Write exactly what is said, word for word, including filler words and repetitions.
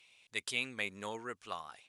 The king made no reply.